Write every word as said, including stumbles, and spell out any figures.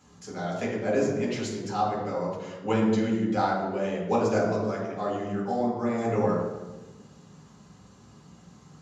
to that. I think that is an interesting topic, though, of when do you dive away? What does that look like? Are you your own brand, or